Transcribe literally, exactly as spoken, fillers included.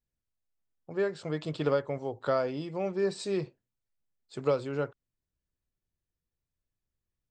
Vamos ver, vamos ver quem que ele vai convocar aí. Vamos ver se, se o Brasil já.